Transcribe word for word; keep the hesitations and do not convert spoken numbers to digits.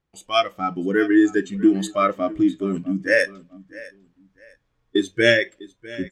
Spotify, but whatever it is that you do on Spotify, please go and do that. It's back. It's back.